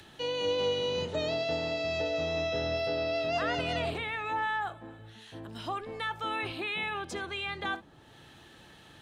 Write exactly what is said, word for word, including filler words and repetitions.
I need a hero. I'm holding out for a hero till the end of